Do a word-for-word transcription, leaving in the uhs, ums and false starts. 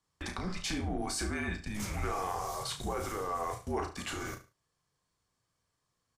Come dicevo, se vedi una squadra vortice